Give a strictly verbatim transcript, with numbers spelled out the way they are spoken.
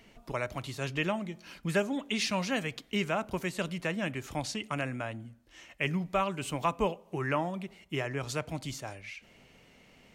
Pour l'apprentissage des langues, nous avons échangé avec Eva, professeure d'italien et de français en Allemagne. Elle nous parle de son rapport aux langues et à leurs apprentissages.